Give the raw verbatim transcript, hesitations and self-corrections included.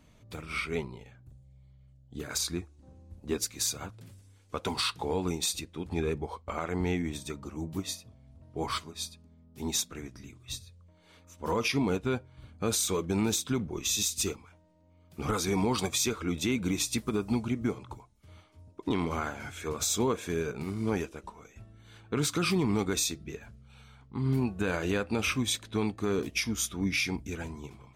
вторжение. Ясли, детский сад, потом школа, институт, не дай бог армия, везде грубость, пошлость и несправедливость. Впрочем, это особенность любой системы. Но разве можно всех людей грести под одну гребенку? Понимаю, философия, но я такой. Расскажу немного о себе. Да, я отношусь к тонко чувствующим и ранимым.